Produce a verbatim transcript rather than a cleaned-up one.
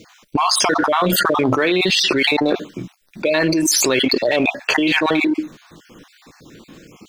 Most are brown from grayish-green banded slate and occasionally